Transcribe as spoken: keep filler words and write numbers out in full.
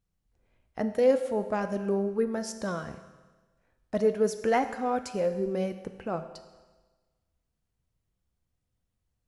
And therefore by the law we must die. But it was Blackheart here who made the plot.